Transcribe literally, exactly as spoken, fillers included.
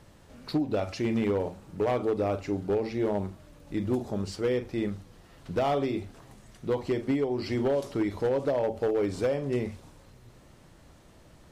čuda činio blagodaću Božjom i Duhom Svetim, da li dok je bio u životu i hodao po ovoj zemlji,